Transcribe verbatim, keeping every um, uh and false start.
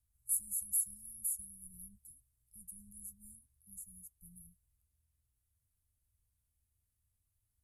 Si se sigue hacia adelante, hay un desvío hacia Espinal.